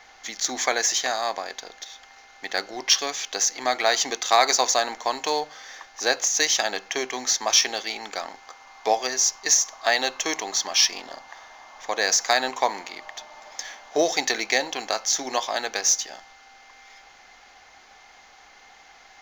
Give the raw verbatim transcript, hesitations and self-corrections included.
wie zuverlässig er arbeitet. Mit der Gutschrift des immer gleichen Betrages auf seinem Konto setzt sich eine Tötungsmaschinerie in Gang. Boris ist eine Tötungsmaschine, vor der es keinen Kommen gibt. Hochintelligent und dazu noch eine Bestie.